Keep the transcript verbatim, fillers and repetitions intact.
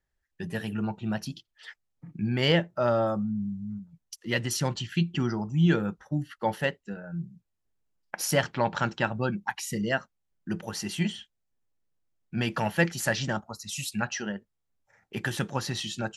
le dérèglement climatique. Mais euh, il y a des scientifiques qui aujourd'hui euh, prouvent qu'en fait, euh, certes, l'empreinte carbone accélère le processus, mais qu'en fait, il s'agit d'un processus naturel. Et que ce processus naturel